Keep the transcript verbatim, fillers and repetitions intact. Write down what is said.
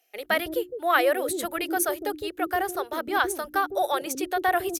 ଜାଣିପାରେ କି ମୋ ଆୟର ଉତ୍ସଗୁଡ଼ିକ ସହିତ କି ପ୍ରକାର ସମ୍ଭାବ୍ୟ ଆଶଙ୍କା ଓ ଅନିଶ୍ଚିତତା ରହିଛି?